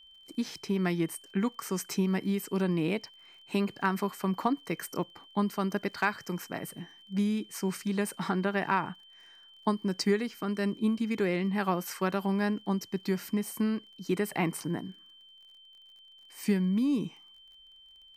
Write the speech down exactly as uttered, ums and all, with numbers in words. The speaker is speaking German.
Ich-Thema jetzt Luxusthema ist oder nicht, hängt einfach vom Kontext ab und von der Betrachtungsweise, wie so vieles andere auch. Und natürlich von den individuellen Herausforderungen und Bedürfnissen jedes Einzelnen. Für mich